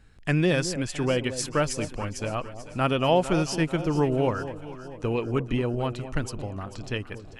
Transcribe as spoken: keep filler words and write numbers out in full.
And this, Mister Wegg expressly points out, not at all for the sake of the reward, though it would be a want of principle not to take it.